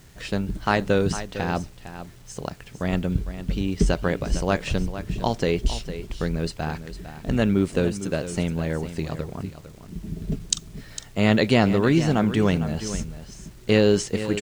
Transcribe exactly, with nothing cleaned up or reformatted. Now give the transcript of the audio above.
Hide those, tab, select random, P, separate by selection, Alt H to bring those back, and then move those to that same layer with the other one. And again, the reason I'm doing this is if we